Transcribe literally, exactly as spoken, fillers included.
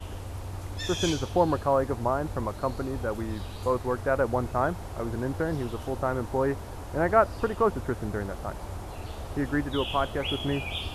Tristan is a former colleague of mine from a company that we both worked at at one time. I was an intern, he was a full-time employee, and I got pretty close to Tristan during that time. He agreed to do a podcast with me.